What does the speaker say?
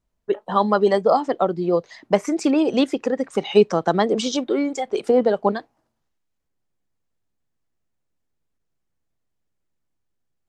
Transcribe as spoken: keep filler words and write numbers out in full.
هم بيلزقوها في الارضيات. بس انت ليه ليه فكرتك في الحيطه؟ طب ما انت مش انت بتقولي انت هتقفلي البلكونه؟